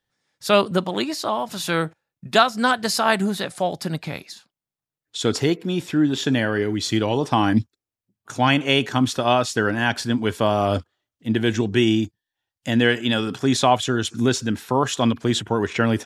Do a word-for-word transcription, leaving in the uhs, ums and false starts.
So the police officer does not decide who's at fault in a case. So take me through the scenario. We see it all the time. Client A comes to us. They're in an accident with uh, individual B. And they're, you know, the police officers listed them first on the police report, which generally